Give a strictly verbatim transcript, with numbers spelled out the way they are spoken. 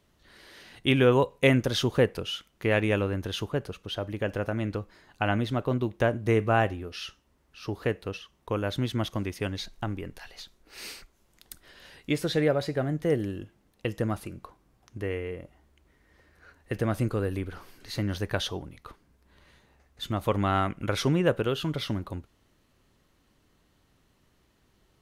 Y luego, entre sujetos. ¿Qué haría lo de entre sujetos? Pues aplica el tratamiento a la misma conducta de varios sujetos con las mismas condiciones ambientales. Y esto sería básicamente el, el tema cinco de, el tema cinco del libro, diseños de caso único. Es una forma resumida, pero es un resumen completo.